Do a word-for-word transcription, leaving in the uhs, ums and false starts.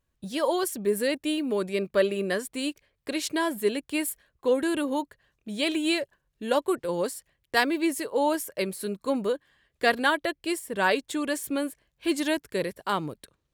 یہِ اوس بذٲتی مودین پلی نزدیٖک کرشنا ضلعہٕ کِس کوڈوروہُک ییٚلہِ یہِ لۄکُٹ اوس تَمہِ وِزِ اوس أمۍ سُنٛد كُمبہٕ کرناٹک کِس رائچورَس منٛز ہجرت کٔرِتھ آمُت۔